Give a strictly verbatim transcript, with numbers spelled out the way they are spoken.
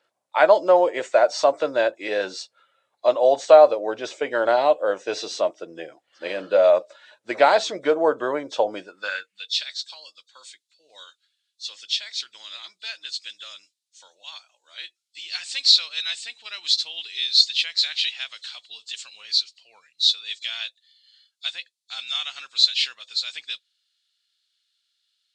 I don't know if that's something that is an old style that we're just figuring out, or if this is something new. And uh, the guys from Good Word Brewing told me that the, the Czechs call it the perfect pour. So if the Czechs are doing it, I'm betting it's been done for a while, right? Yeah, I think so. And I think what I was told is the Czechs actually have a couple of different ways of pouring. So they've got, I think, I'm not one hundred percent sure about this. I think that